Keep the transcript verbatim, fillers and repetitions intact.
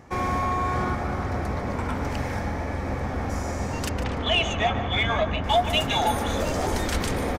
Please step clear of the opening doors.